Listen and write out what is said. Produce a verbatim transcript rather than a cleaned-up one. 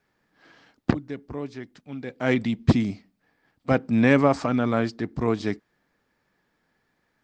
put the project on the I D P, but never finalized the project.